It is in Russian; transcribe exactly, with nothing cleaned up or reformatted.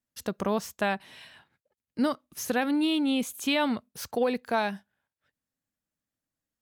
что просто, ну, в сравнении с тем, сколько